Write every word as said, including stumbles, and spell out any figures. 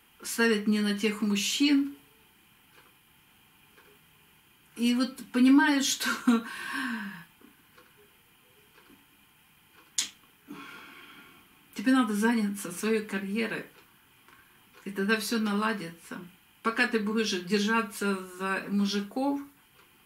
ставят не на тех мужчин. И вот понимают, что тебе надо заняться своей карьерой, и тогда все наладится. Пока ты будешь держаться за мужиков,